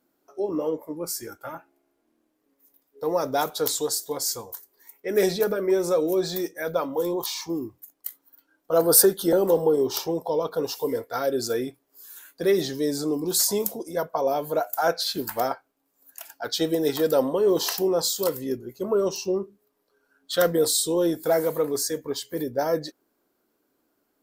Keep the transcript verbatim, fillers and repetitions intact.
ou não com você, tá? Então adapte a sua situação. Energia da mesa hoje é da Mãe Oxum. Para você que ama a Mãe Oxum, coloca nos comentários aí três vezes o número cinco e a palavra ativar. Ative a energia da Mãe Oxum na sua vida. Que Mãe Oxum te abençoe e traga para você prosperidade